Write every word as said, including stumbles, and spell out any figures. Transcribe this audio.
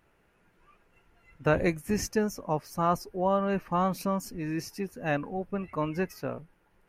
The existence of such one-way functions is still an open conjecture.